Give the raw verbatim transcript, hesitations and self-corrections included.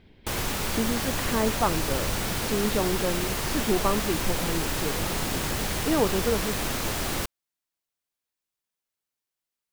其实是开放的心胸跟试图帮自己拓宽眼界的，因为我觉得这个是